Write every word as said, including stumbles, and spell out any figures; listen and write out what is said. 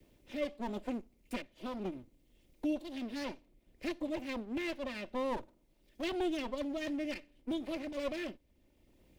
ให้กูมาขึ้นเจ็ดห้องหนึ่งกูก็ทำให้ถ้ากูไม่ทำแม่ก็ด่ากูแล้วมึงอ่ะวันวันนึงอ่ะมึงเคยทำอะไรบ้าง